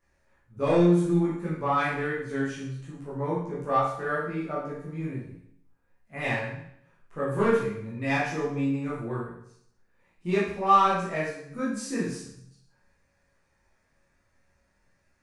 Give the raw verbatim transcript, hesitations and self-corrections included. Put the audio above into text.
those who would combine their exertions to promote the prosperity of the community, and perverting the natural meaning of words, he applauds as good citizens